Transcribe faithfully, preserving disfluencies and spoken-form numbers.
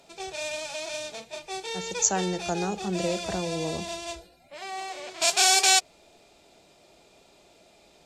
Официальный канал Андрея Караулова.